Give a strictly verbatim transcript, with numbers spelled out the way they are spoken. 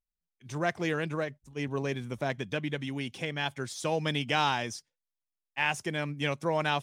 directly or indirectly related to the fact that W W E came after so many guys, asking them, you know, throwing out